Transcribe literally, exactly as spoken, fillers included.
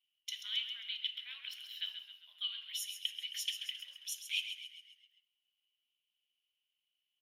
Divine remained proud of the film, although it received a mixed critical reception.